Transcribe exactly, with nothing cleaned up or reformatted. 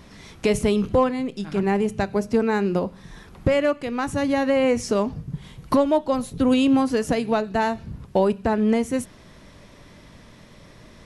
que se imponen y Ajá. que nadie está cuestionando, pero que más allá de eso, ¿cómo construimos esa igualdad hoy tan necesaria?